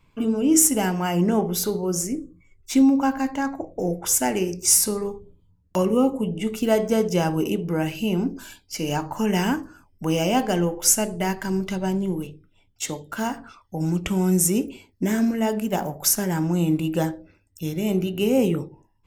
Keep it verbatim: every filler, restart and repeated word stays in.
buli Muyisiraamu alina obusobozi kimukakatako okusala ekisolo olw'okujjukira jjajjaabwe Ibrahim kye yakola bwe yayagala okusaddaaka mutabani we, kyokka omutonzi n'amulagira okusalamu endiga, era endiga eyo